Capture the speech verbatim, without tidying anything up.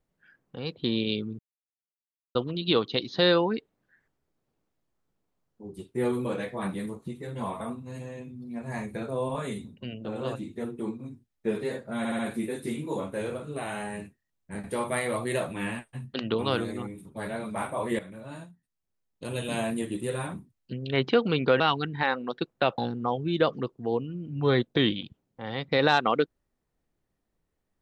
Đấy thì giống như kiểu chạy sale ấy. Ủa, chỉ tiêu mở tài khoản chỉ một chi tiêu nhỏ trong ờ, ngân hàng tớ thôi. Ừ, Tớ đúng là rồi. chỉ tiêu chúng tớ, à, chỉ tiêu chính của bọn tớ vẫn là à, cho vay và huy động mà, Ừ, đúng còn rồi, đúng rồi. ngoài ngoài ra còn bán bảo hiểm nữa, cho nên là nhiều chỉ tiêu lắm. Ừ, ngày trước mình có vào ngân hàng nó thực tập, nó huy động được vốn mười tỷ. Đấy, thế là nó được